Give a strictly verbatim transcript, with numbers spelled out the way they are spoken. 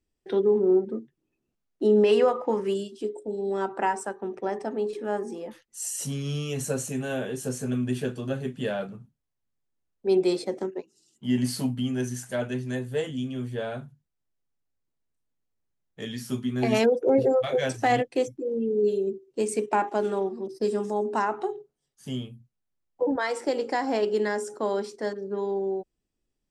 todo mundo, em meio à Covid, com a praça completamente vazia. Sim, essa cena, essa cena me deixa todo arrepiado. Me deixa também. E ele subindo as escadas, né? Velhinho já. Ele subindo as É, eu, eu- escadas eu devagarzinho. espero que esse, que esse Papa novo seja um bom Papa, Sim, por mais que ele carregue nas costas do,